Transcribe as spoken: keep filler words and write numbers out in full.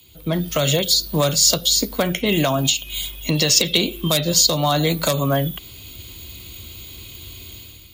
Development projects were subsequently launched in the city by the Somali government.